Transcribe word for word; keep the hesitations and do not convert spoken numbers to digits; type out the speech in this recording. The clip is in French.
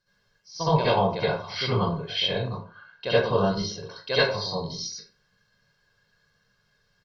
cent quarante-quatre chemin de la Chêne, quatre-vingt-dix-sept quatre cent dix